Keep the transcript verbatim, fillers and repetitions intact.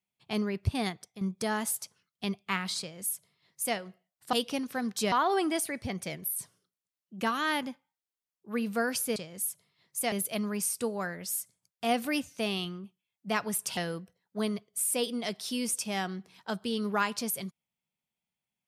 and repent in dust and ashes. So, taken from Job. Following this repentance, God reverses so and restores everything that was Job when Satan accused him of being righteous and